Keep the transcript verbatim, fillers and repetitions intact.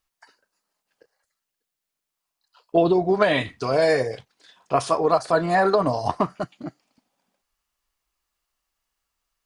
O documento, eh. Raffa- o Raffaniello no.